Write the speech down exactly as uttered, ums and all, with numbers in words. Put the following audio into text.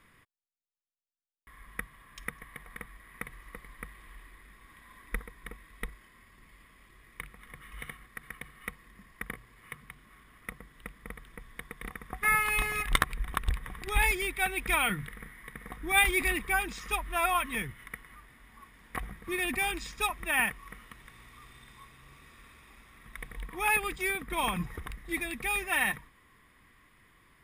Where are you going to go? Where are you going to go and stop there, aren't you? You're going to go and stop there. Where would you have gone? You're going to go there.